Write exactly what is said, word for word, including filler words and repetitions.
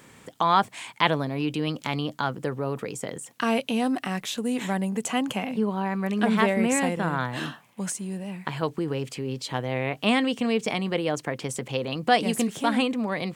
off. Adeline, are you doing any of the road races? I am actually running the ten K. You are. I'm running the I'm half very marathon. Excited. We'll see you there. I hope we wave to each other, and we can wave to anybody else participating. But yes, you can, can find more information